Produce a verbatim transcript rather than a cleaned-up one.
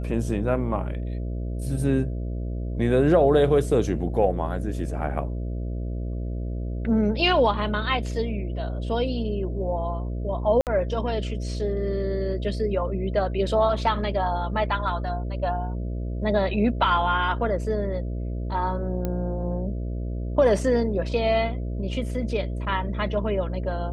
平时你在买，就是你的肉类会摄取不够吗？还是其实还好？嗯，因为我还蛮爱吃鱼的，所以我我偶尔就会去吃，就是有鱼的，比如说像那个麦当劳的那个那个鱼堡啊，或者是嗯，或者是有些你去吃简餐，它就会有那个